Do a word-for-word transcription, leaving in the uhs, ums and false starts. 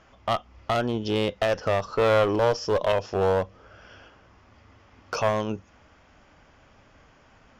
origin at her loss of